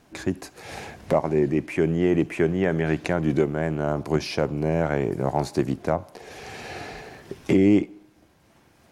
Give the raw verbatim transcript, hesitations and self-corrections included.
écrite par les, les pionniers, les pionniers américains du domaine, hein, Bruce Schabner et Lawrence de Vita. Et